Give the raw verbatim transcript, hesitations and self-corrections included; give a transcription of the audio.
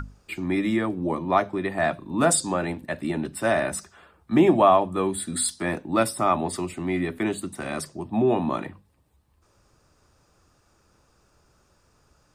social media were likely to have less money at the end of the task. Meanwhile, those who spent less time on social media finished the task with more money.